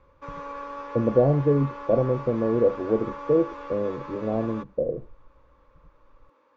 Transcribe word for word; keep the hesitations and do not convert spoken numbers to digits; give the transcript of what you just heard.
In the Bronze Age, settlements were made of wooden stakes and Iliamna Bay.